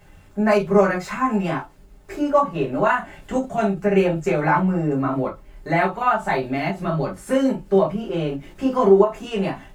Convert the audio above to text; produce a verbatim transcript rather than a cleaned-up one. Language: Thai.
ในโปรดักชันเนี่ยพี่ก็เห็นว่าทุกคนเตรียมเจลล้างมือมาหมดแล้วก็ใส่แมสมาหมดซึ่งตัวพี่เองพี่ก็รู้ว่าพี่เนี่ย